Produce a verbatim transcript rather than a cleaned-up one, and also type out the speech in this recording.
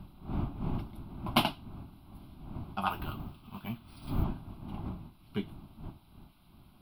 America. Okay. Big